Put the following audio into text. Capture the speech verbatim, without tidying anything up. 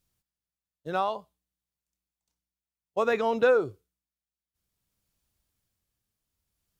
You know? What are they going to do?